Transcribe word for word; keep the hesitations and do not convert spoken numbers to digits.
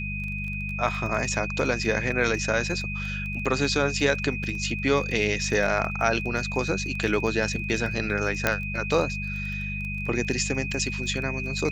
Ajá, exacto. La ansiedad generalizada es eso. Un proceso de ansiedad que en principio eh, se da a algunas cosas y que luego ya se empieza a generalizar a todas. Porque tristemente así funcionamos nosotros.